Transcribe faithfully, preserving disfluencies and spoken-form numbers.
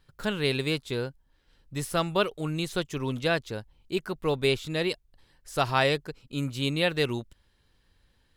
दक्खन रेलवे च दिसंबर उन्नी सौ चरुंजा च इक प्रोबेशनरी सहायक इंजीनियर दे रूप